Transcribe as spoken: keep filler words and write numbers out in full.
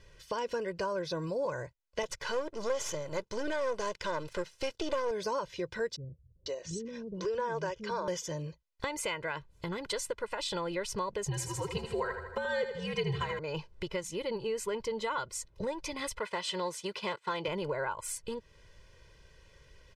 five hundred dollars or more. That's code LISTEN at Blue Nile dot com for fifty dollars off your purchase. Blue Nile dot com. Listen. I'm Sandra, and I'm just the professional your small business was looking for. But you didn't hire me because you didn't use LinkedIn Jobs. LinkedIn has professionals you can't find anywhere else,